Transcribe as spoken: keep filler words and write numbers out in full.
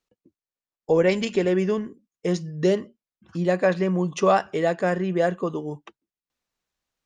Oraindik elebidun ez den irakasle multzoa erakarri beharko dugu.